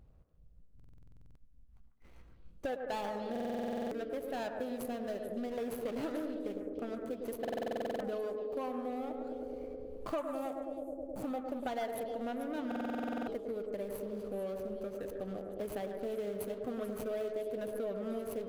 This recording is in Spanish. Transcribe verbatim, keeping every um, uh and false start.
Total, lo que estaba pensando, me leíste la mente, como que yo estaba pensando cómo, cómo, cómo compararse como a mi mamá, que tuvo tres hijos, entonces como esa diferencia, como hizo ella, que no estuvo muy segura